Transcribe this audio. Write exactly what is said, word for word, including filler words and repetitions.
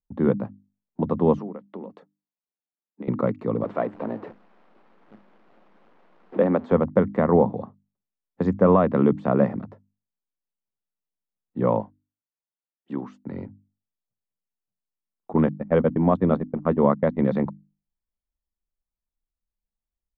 Työtä, mutta tuo suuret tulot. Niin kaikki olivat väittäneet. Lehmät syövät pelkkää ruohoa. Ja sitten laite lypsää lehmät. Joo, just niin. Kunnes helvetin masina sitten hajoaa käsin ja sen...